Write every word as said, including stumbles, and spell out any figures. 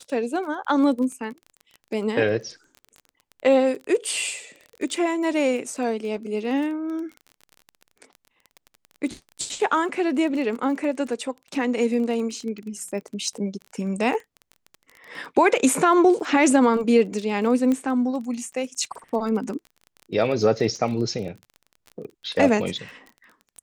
tutarız ama anladın sen beni. Evet. Ee, üç, üç aya nereyi söyleyebilirim? Üç Ankara diyebilirim. Ankara'da da çok kendi evimdeymişim gibi hissetmiştim gittiğimde. Bu arada İstanbul her zaman birdir yani. O yüzden İstanbul'u bu listeye hiç koymadım. Ya ama zaten İstanbul'dasın ya. Şey yapma o Evet. yüzden.